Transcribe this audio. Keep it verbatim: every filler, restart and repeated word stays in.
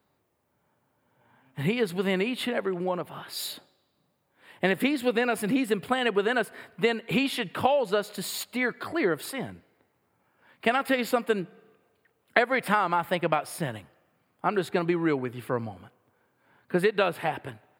And He is within each and every one of us. And if He's within us and He's implanted within us, then He should cause us to steer clear of sin. Can I tell you something? Every time I think about sinning, I'm just going to be real with you for a moment, because it does happen.